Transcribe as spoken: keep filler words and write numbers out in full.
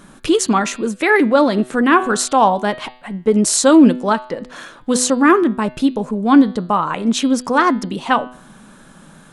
Peasemarsh was very willing, for now her stall, that had been so neglected, was surrounded by people who wanted to buy, and she was glad to be helped.